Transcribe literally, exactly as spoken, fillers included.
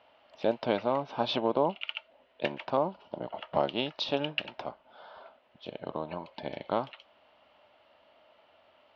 센터에서 사십오 도 엔터, 그 다음에 곱하기 칠 엔터. 이제 이런 형태가